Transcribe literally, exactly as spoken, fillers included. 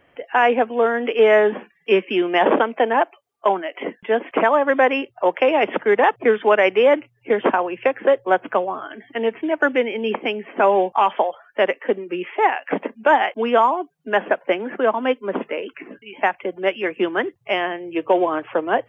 I have learned is if you mess something up, own it. Just tell everybody, okay, I screwed up. Here's what I did. Here's how we fix it. Let's go on. And it's never been anything so awful that it couldn't be fixed. But we all mess up things. We all make mistakes. You have to admit you're human, and you go on from it.